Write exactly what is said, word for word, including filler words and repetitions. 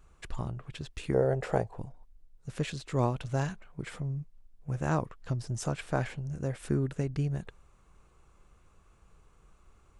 pond which is pure and tranquil. The fishes draw to that which from without comes in such fashion that their food they deem it.